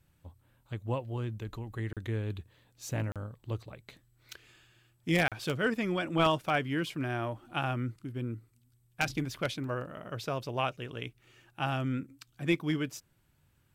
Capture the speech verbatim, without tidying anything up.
Like, what would the greater good center look like? Yeah. So if everything went well five years from now, um, we've been asking this question of our, ourselves a lot lately. Um, I think we would